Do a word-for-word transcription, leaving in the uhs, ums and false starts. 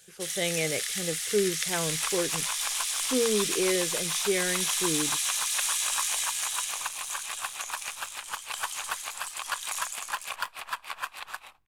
thing, and it kind of proves how important food is and sharing food.